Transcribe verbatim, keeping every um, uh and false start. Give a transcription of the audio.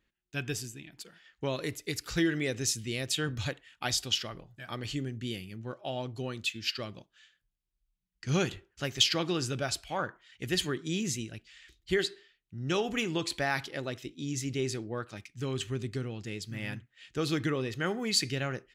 that this is the answer. Well, it's it's clear to me that this is the answer, but I still struggle. Yeah. I'm a human being and we're all going to struggle. Good. Like the struggle is the best part. If this were easy, like here's, nobody looks back at like the easy days at work. Like those were the good old days, man. Mm-hmm. Those were the good old days. Remember when we used to get out at